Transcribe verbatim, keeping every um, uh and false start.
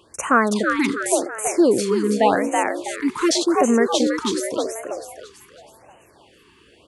time the prince, too, was embarrassed, and questioned the merchant closely.